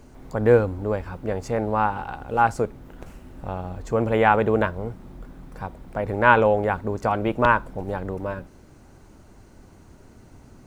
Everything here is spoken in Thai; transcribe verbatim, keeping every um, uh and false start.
กว่าเดิมด้วยครับอย่างเช่นว่าล่าสุดชวนภรรยาไปดูหนังครับไปถึงหน้าโรงอยากดูจอห์นวิกมากผมอยากดูมาก